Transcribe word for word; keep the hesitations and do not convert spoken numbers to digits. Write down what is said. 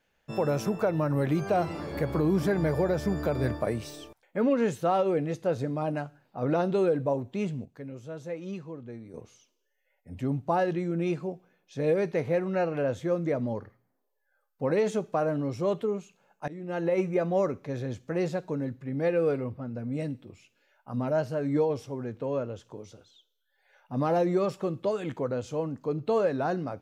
Por Azúcar Manuelita, que produce el mejor azúcar del país. Hemos estado en esta semana hablando del bautismo que nos hace hijos de Dios. Entre un padre y un hijo se debe tejer una relación de amor. Por eso, para nosotros hay una ley de amor que se expresa con el primero de los mandamientos: amarás a Dios sobre todas las cosas. Amar a Dios con todo el corazón, con toda el alma,